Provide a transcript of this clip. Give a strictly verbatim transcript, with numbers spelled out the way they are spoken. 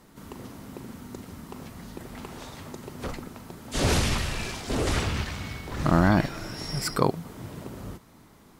Alright, let's go.